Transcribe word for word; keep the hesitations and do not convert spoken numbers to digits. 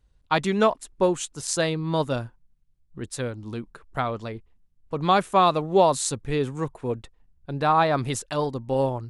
"I do not boast the same mother," returned Luke, proudly, "but my father was Sir Piers Rookwood, and I am his elder born.